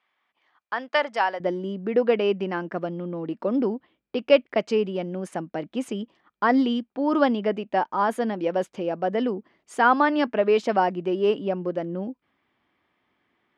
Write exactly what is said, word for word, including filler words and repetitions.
ಅಂತರ್ಜಾಲದಲ್ಲಿ ಬಿಡುಗಡೆ ದಿನಾಂಕವನ್ನು ನೋಡಿಕೊಂಡು ಟಿಕೆಟ್ ಕಚೇರಿಯನ್ನು ಸಂಪರ್ಕಿಸಿ ಅಲ್ಲಿ ಪೂರ್ವನಿಗದಿತ ಆಸನ ವ್ಯವಸ್ಥೆಯ ಬದಲು ಸಾಮಾನ್ಯ ಪ್ರವೇಶವಾಗಿದೆಯೇ ಎಂಬುದನ್ನು